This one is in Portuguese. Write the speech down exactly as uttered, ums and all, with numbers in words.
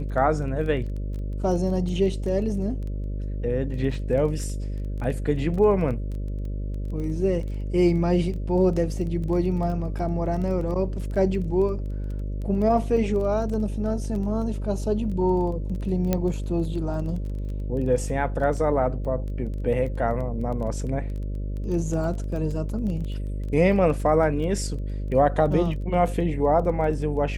em casa, né, velho? Fazendo a Digestelvis, né? É, Digestelvis. Aí fica de boa, mano. Pois é. Ei, imagina, porra, deve ser de boa demais, mano. Cara, morar na Europa, ficar de boa, comer uma feijoada no final de semana e ficar só de boa, com um climinha gostoso de lá, né? Pois é, sem atrasalado pra perrecar na, na nossa, né? Exato, cara, exatamente. E aí, mano, falar nisso, eu acabei ah. de comer uma feijoada, mas eu acho